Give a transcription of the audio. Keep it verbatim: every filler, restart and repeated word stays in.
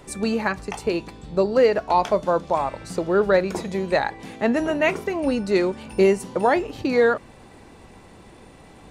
So we have to take the lid off of our bottle. So we're ready to do that. And then the next thing we do is right here